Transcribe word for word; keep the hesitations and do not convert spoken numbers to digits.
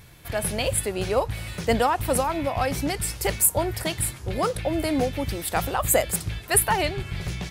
das nächste Video, denn dort versorgen wir euch mit Tipps und Tricks rund um den Mopo Team Staffellauf selbst. Bis dahin!